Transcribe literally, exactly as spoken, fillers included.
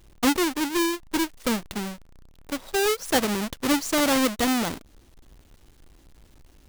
Uncle Ridley would have burnt me. The whole settlement would have said I had done right.